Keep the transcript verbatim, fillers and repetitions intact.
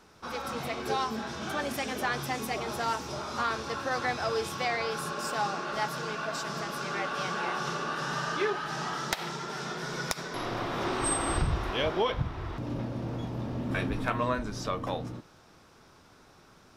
fifteen seconds off, twenty seconds on, ten seconds off. Um, the program always varies, so that's when we push intensity right at the end here. You. Yeah, boy. Mate, the camera lens is so cold.